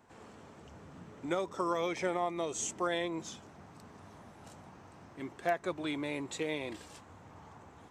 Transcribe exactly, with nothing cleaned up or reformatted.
No corrosion on those springs. Impeccably maintained.